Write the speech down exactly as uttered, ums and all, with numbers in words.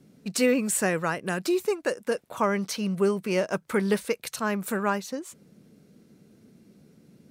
You're doing so right now. Do you think that, that quarantine will be a, a prolific time for writers?